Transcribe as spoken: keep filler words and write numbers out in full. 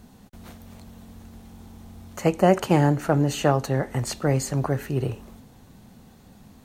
Take that can from the shelter and spray some graffiti.